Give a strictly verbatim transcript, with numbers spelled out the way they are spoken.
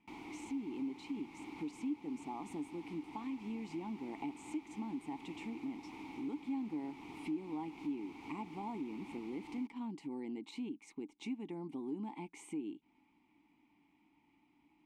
C in the cheeks perceive themselves as looking five years younger at six months after treatment. Look younger, feel like you. Add volume for lift and contour in the cheeks with Juvederm Voluma X C.